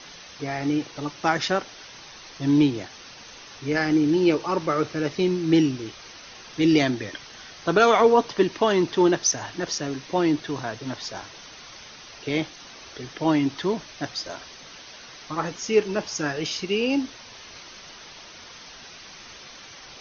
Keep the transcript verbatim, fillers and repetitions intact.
يعني ثلاثة عشر من مية، يعني مية وأربعة وثلاثين ملي ملي أمبير. طب لو عوضت بالبوينت تو نفسها نفسها بالبوينت تو هذه نفسها، اوكي، بالبوينت تو نفسها، فراح تصير نفسها عشرين